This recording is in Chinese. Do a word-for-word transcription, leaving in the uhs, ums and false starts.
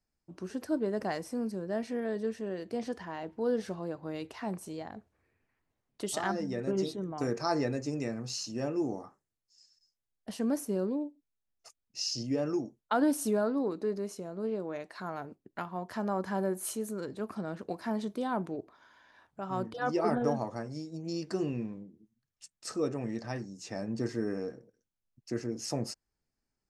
不是特别的感兴趣，但是就是电视台播的时候也会看几眼，就是安他演的经，徽是吗？对，他演的经典什么《洗冤录》啊，什么邪路？《洗冤录》啊，对，《洗冤录》，对对，《洗冤录》这个我也看了，然后看到他的妻子，就可能是我看的是第二部，然后嗯，第二部他一二都好看，一一更侧重于他以前就是就是宋词。